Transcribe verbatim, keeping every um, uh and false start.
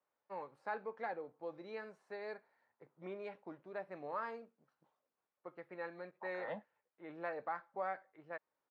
No, salvo, claro, podrían ser mini esculturas de Moai, porque finalmente okay. Isla de Pascua, Isla